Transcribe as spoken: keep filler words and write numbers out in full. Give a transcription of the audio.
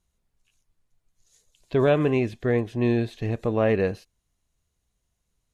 Theramenes brings news to Hippolytus.